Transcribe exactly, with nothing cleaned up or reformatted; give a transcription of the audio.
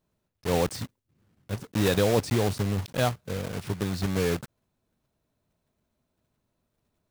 Det er over ti. Ja, det er over ti år siden nu. Ja. Øh, I forbindelse med